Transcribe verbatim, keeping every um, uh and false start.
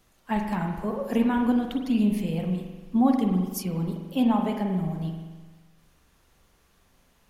Al campo rimangono tutti gli infermi, molte munizioni e nove cannoni.